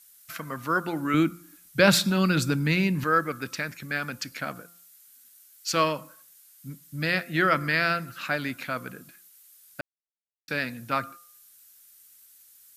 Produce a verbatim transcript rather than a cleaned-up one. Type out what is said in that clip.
from a verbal root, best known as the main verb of the tenth commandment, to covet. So man, you're a man highly coveted. That's saying, Doctor